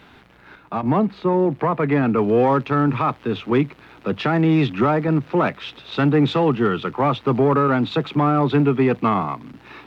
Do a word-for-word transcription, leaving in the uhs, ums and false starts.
A months-old propaganda war turned hot this week. The Chinese Dragon flexed, sending soldiers across the border and six miles into Vietnam.